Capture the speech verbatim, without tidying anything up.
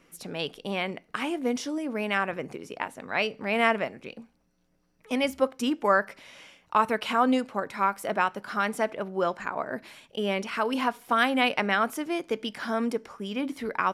to make. And I eventually ran out of enthusiasm, right? Ran out of energy. In his book, Deep Work, author Cal Newport talks about the concept of willpower and how we have finite amounts of it that become depleted throughout